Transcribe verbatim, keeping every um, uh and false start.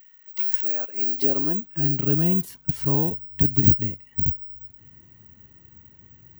Writings were in German and remains so to this day.